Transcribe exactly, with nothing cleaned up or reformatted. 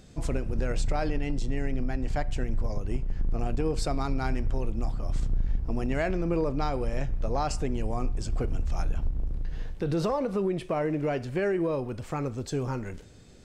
Confident with their Australian engineering and manufacturing quality than I do of some unknown imported knockoff. And when you're out in the middle of nowhere, the last thing you want is equipment failure. The design of the winch bar integrates very well with the front of the two hundred.